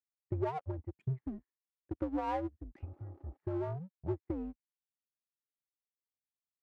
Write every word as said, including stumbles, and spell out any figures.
The yacht went to pieces, but the lives and papers and so on were saved.